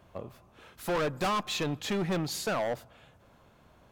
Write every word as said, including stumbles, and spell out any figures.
for adoption to himself